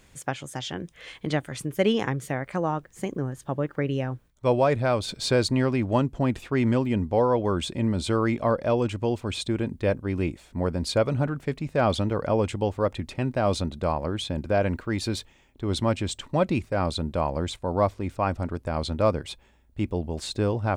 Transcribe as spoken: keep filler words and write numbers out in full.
Special session. In Jefferson City, I'm Sarah Kellogg, Saint Louis Public Radio. The White House says nearly one point three million borrowers in Missouri are eligible for student debt relief. More than seven hundred fifty thousand are eligible for up to ten thousand dollars, and that increases to as much as twenty thousand dollars for roughly five hundred thousand others. People will still have